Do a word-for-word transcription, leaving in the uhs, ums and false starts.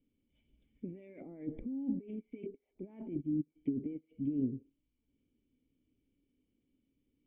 There are two basic strategies to this game.